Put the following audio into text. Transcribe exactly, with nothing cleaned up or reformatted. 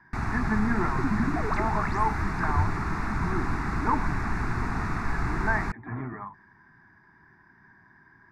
Into Neuros, Nova broke down blue. Nope. Blank to Neuro.